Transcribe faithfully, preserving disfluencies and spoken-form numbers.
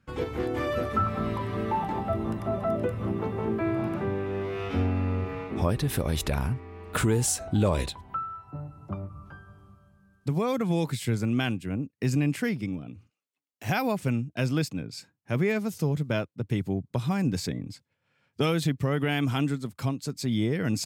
Heute für euch da Chris Lloyd. The world of orchestras and management is an intriguing one. How often, as listeners, have we ever thought about the people behind the scenes? Those who program hundreds of concerts a year and